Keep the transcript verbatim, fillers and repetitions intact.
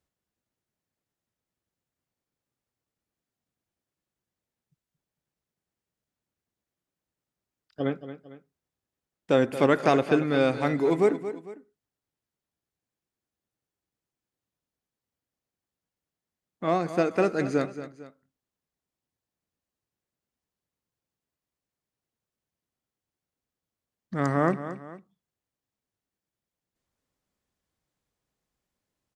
تمام. طب اتفرجت على فيلم هانج اوفر؟ اه، ثلاث اجزاء. اها.